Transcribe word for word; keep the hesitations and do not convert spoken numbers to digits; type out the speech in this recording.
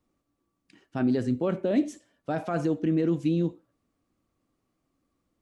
famílias importantes, vai fazer o primeiro vinho